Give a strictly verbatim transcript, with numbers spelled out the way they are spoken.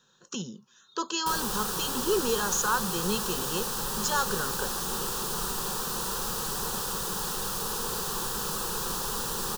भक्ति, तो केवल भक्ति ही मेरा साथ देने के लिए जागरण करती है।